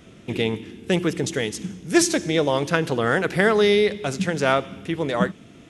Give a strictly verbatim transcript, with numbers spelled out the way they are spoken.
thinking, think with constraints. This took me a long time to learn. Apparently, as it turns out, people in the art